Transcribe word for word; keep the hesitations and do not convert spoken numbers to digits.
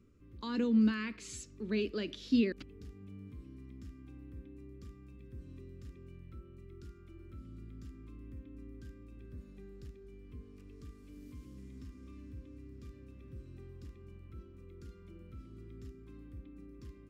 auto max rate like here.